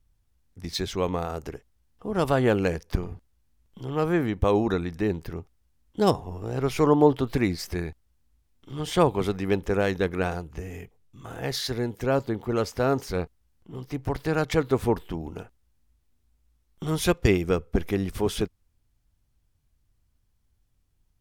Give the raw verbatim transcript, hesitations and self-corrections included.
disse sua madre. Ora vai a letto. Non avevi paura lì dentro? No, ero solo molto triste. Non so cosa diventerai da grande, ma essere entrato in quella stanza non ti porterà certo fortuna. Non sapeva perché gli fosse